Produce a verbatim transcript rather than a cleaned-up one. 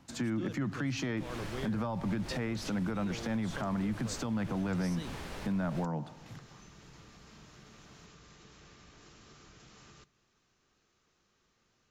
to, if you appreciate and develop a good taste and a good understanding of comedy, you could still make a living in that world.